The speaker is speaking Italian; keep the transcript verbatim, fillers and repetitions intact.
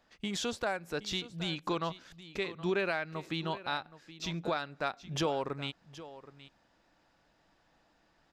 In sostanza ci dicono che dureranno fino a cinquanta giorni.